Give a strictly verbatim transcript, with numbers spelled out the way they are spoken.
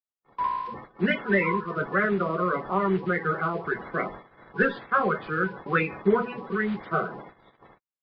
Nicknamed for the granddaughter of arms maker Alfred Krupp, this howitzer weighed forty-three tons.